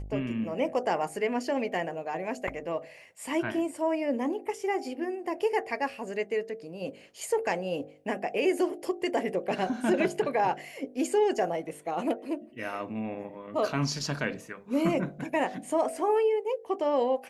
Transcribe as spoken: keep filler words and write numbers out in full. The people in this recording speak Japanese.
時のね、ことは忘れましょうみたいなのがありましたけど、最はい。近そういう何かしら自分だけがタガ外れてる時に、密かになんか映像を撮ってたりとかする人がいそうじゃないですか。いやー、もう、そう監視社会ですよ。ねえ、だから、そう、そういうね、ことを考